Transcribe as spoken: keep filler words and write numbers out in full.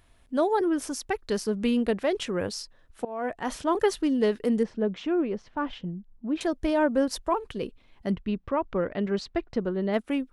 No one will suspect us of being adventurous, for as long as we live in this luxurious fashion, we shall pay our bills promptly and be proper and respectable in every